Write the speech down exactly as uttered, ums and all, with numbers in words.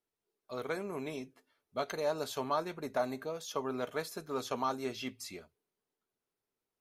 El Regne Unit va crear la Somàlia Britànica sobre les restes de la Somàlia egípcia.